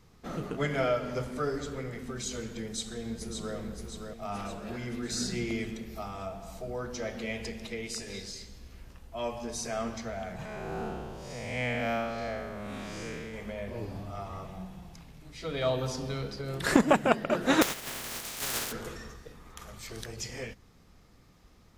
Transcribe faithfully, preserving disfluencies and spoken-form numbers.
When uh, the first, when we first started doing screenings in this room, uh, we received uh, four gigantic cases of the soundtrack. And um, I'm sure they all listened to it too. I'm sure they did.